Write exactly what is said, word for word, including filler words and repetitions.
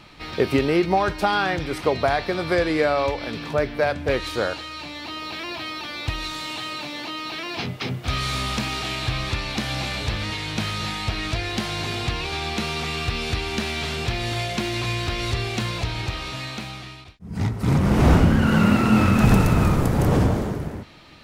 If you need more time, just go back in the video and click that picture.